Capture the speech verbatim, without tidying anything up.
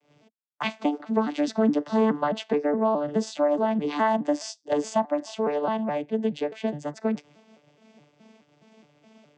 I think Roger's going to play a much bigger role in the storyline. We had this a separate storyline, right, with the Egyptians. That's going to